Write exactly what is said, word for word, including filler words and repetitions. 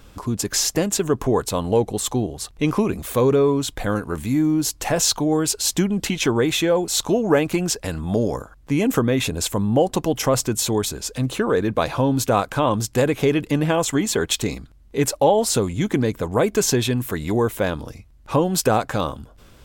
includes extensive reports on local schools, including photos, parent reviews, test scores, student-teacher ratio, school rankings, and more. The information is from multiple trusted sources and curated by Homes dot com's dedicated in-house research team. It's all so you can make the right decision for your family. Homes dot com.